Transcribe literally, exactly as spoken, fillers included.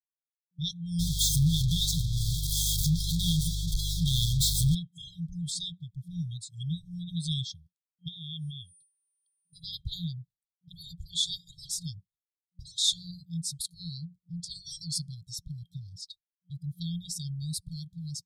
Improve safety performance in your organization. Hi, I'm Mark. And I'm Pam, and I appreciate you listening. Please share and subscribe and tell others about this podcast. You can find us on most podcast